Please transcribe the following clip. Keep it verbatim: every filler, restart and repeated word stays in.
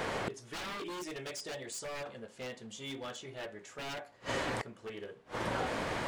It's very easy to mix down your song in the Phantom G once you have your track completed.